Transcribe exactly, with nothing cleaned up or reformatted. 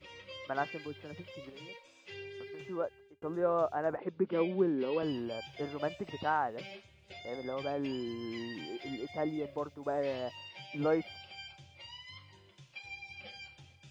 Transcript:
ملعبش بوينت انا في اسكندريه، في نفس الوقت ايطاليا انا بحب جو اللي هو الرومانتك بتاعها ده، فاهم اللي هو بقى الايطاليان برضو بقى لايف